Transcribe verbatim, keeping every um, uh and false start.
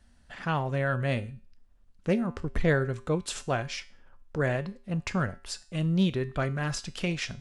How they are made. They are prepared of goat's flesh, bread, and turnips, and kneaded by mastication.